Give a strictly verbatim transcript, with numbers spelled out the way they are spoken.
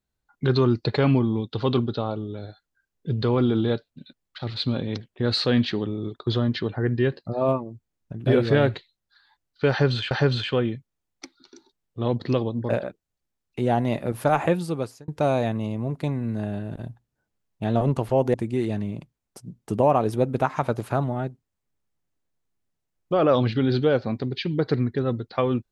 جدول التكامل والتفاضل بتاع ال- الدول اللي هي مش عارف اسمها ايه، اللي هي الساينش والكوزاينش والحاجات ديت. اه. بيبقى ايوه، فيها ايوه. ك- فيها حفظ فيها حفظ شويه، اللي هو بتلخبط برضه. آه، يعني فيها حفظ، بس انت يعني ممكن آه، يعني لو انت فاضي تجي يعني ت- تدور على الاثبات بتاعها فتفهمه عادي. لا لا، هو مش بالاثبات، انت بتشوف باترن كده، بتحاول